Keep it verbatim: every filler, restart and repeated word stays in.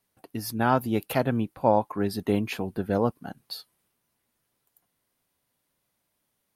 is now the Academy Park residential development.